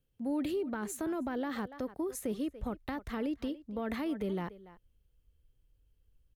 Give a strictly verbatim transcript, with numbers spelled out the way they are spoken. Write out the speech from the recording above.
ବୁଢ଼ୀ ବାସନବାଲା ହାତକୁ ସେହି ଫଟା ଥାଳିଟି ବଢ଼ାଇ ଦେଲା।